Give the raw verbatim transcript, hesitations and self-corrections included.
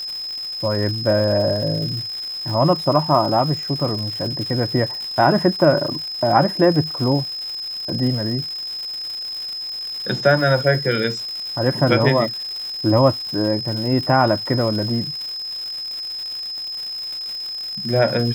طيب آه، هو انا بصراحة العاب الشوتر مش قد كده فيها. عارف انت، عارف لعبة كلو القديمة دي؟ استنى انا فاكر الاسم. عارفها، اللي هو فهدي. اللي هو ت- كان ايه، ثعلب كده ولا دي؟ لا